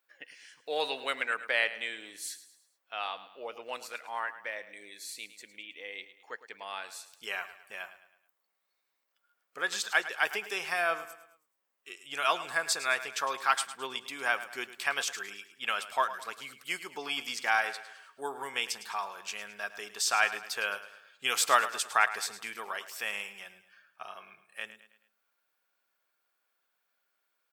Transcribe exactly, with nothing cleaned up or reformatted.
all the women are bad news, um, or the ones that aren't bad news seem to meet a quick demise. Yeah, yeah. But I just, I, I think they have, you know, Elden Henson and I think Charlie Cox really do have good chemistry, you know, as partners. Like, you, you could believe these guys were roommates in college and that they decided to, you know, start up this practice and do the right thing. And, um, and